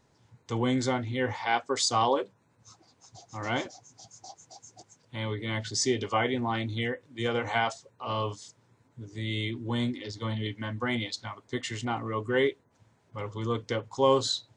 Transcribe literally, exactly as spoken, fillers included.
The wings on here, half are solid. All right. And we can actually see a dividing line here. The other half of the wing is going to be membranous. Now the picture's not real great, but if we looked up close,